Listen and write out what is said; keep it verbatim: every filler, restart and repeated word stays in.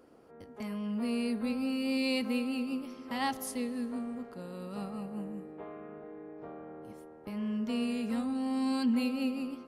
Then we really have to go. You've been the only